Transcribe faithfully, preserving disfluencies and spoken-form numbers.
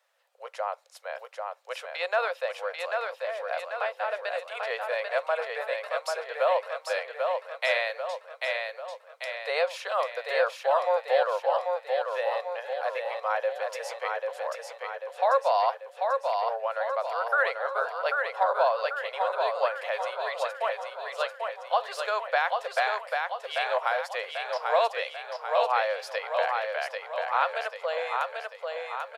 With Jonathan Smith, with Jonathan which would be another thing. Which would be another thing. That might not have been a D J thing. That might have been a Clemson development thing. And and they have shown that they are far more vulnerable than I think we might have anticipated before. Harbaugh, Harbaugh, we're wondering about the recruiting. Remember, like Harbaugh, like can he win the big one? Has he reached his point? Like I'll just go back to back, back to being Ohio State, rubbing Ohio State back to back. I'm gonna play. I'm gonna play.